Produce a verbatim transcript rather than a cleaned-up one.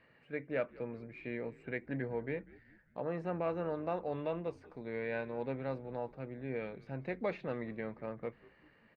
Sürekli yaptığımız bir şey, o sürekli bir hobi. Ama insan bazen ondan ondan da sıkılıyor yani. O da biraz bunaltabiliyor. Sen tek başına mı gidiyorsun kanka?